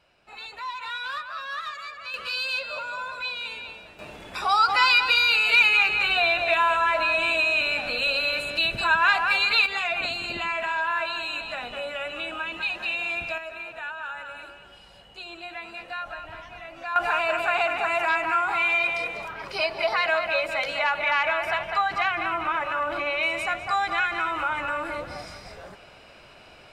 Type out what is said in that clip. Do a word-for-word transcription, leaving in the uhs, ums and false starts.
प्यारो सबको जानो मानो है, सबको जानो मानो है।